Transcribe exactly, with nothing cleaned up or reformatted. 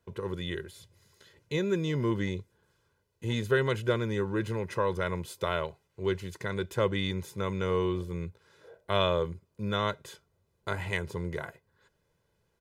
over the years. In the new movie, he's very much done in the original Charles Addams style, which is kind of tubby and snub-nosed and uh, not a handsome guy.